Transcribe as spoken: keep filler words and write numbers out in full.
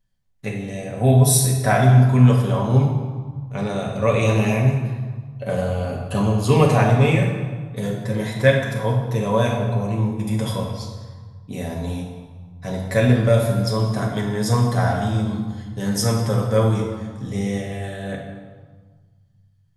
ال- هو بص، التعليم كله في العموم، انا رأيي انا يعني آه كمنظومة تعليمية، آه، انت محتاج تحط لوائح وقوانين جديدة خالص. يعني هنتكلم بقى في نظام تع... من نظام تعليم لنظام تربوي